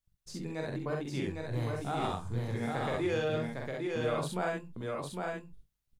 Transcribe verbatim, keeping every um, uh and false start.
dengan adik-beradik dia, dengan adik-beradik dia, dengan kakak dia, dengan kakak dia, Osman, Amir Osman.